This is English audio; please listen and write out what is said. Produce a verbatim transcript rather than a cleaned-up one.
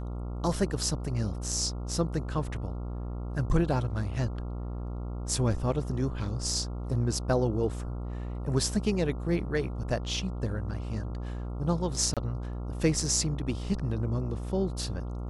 I'll think of something else, something comfortable, and put it out of my head. So I thought of the new house and Miss Bella Wilfer, and was thinking at a great rate with that sheet there in my hand, when all of a sudden the faces seemed to be hidden in among the folds of it,